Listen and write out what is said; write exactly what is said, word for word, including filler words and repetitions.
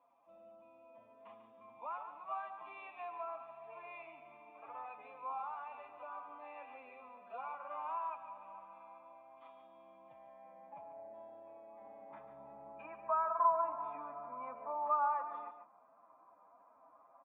Возводили мосты, пробивали тоннели в горах и порой чуть не плачут.